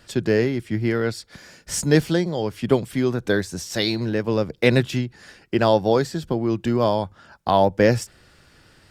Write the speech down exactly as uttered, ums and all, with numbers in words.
today. If you hear us sniffling or if you don't feel that there's the same level of energy in our voices, but we'll do our, our best.